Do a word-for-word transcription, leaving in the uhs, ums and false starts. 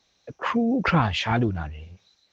ครูคราชาลูนาเร